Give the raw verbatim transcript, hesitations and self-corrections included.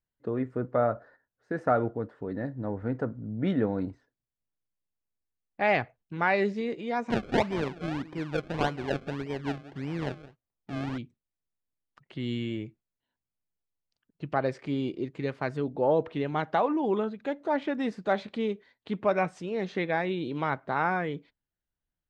e foi para, você sabe o quanto foi, né? Noventa bilhões. É, mas e, e as regalias que, que o determinado da família dele tinha e que, que parece que ele queria fazer o golpe, queria matar o Lula. O que é que tu acha disso? Tu acha que, que pode assim é chegar e, e matar e